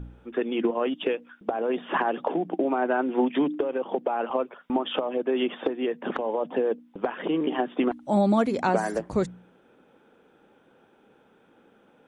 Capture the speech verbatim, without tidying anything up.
نیروهایی که برای سرکوب اومدن وجود داره. خب به هر حال ما شاهد یک سری اتفاقات وخیمی هستیم. آماری از بله.